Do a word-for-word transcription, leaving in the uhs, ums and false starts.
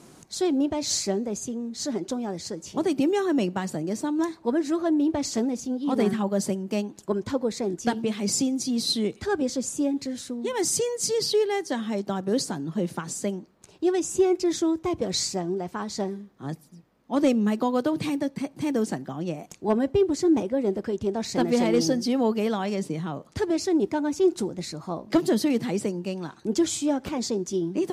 所以明白神的心是很重要的事情。我哋點樣去明白神嘅心呢？我們如何明白神的心意呢？我哋透過聖經，我們透過聖經，特別係先知書，特別是先知書，因為先知書咧就係代表神去發聲，因為先知書代表神來發聲啊。我哋唔係個個都聽得聽聽到神講嘢，我們並不是每個人都可以聽到神的聲音。特別係你信主冇幾耐嘅時候，特別是你剛剛信主的時候，咁就需要睇聖經啦。你就需要看聖經。你